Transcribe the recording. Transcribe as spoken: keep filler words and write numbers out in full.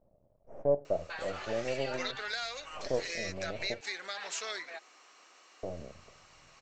Sopas. Y por otro lado, eh, también firmamos hoy